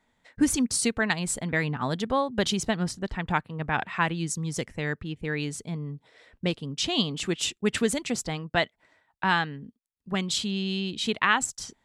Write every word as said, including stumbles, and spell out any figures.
who seemed super nice and very knowledgeable, but she spent most of the time talking about how to use music therapy theories in making change, which which was interesting. But um, when she she'd asked